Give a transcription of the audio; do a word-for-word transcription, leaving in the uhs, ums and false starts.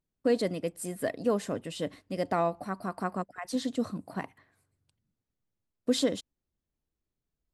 挥着那个机子，右手就是那个刀，夸夸夸夸夸，其实就很快。不是，